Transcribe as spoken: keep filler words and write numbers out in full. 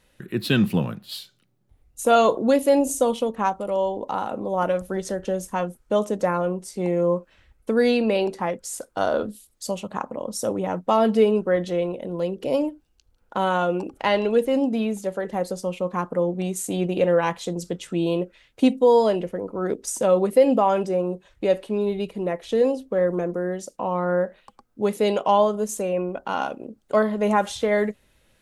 its influence? So within social capital, um, a lot of researchers have built it down to three main types of social capital. So we have bonding, bridging, and linking. Um, and within these different types of social capital, we see the interactions between people and different groups. So within bonding, we have community connections where members are within all of the same, um, or they have shared